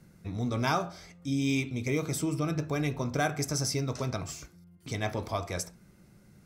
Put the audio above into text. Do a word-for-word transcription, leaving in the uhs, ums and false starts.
Mundo Now. Y mi querido Jesús, ¿dónde te pueden encontrar? ¿Qué estás haciendo? Cuéntanos. Aquí en Apple Podcast.